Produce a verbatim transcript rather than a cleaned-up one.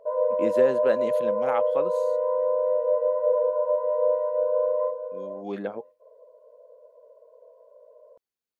إزاز بقى نقفل الملعب خالص واللي هو